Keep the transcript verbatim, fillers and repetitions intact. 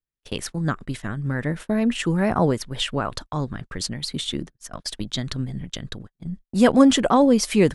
Case will not be found murder, for I am sure I always wish well to all my prisoners who shew themselves to be gentlemen or gentlewomen. Yet one should always fear the